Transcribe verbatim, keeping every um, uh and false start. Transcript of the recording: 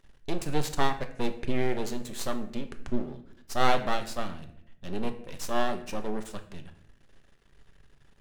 Into this topic they peered as into some deep pool, side by side, and in it they saw each other reflected.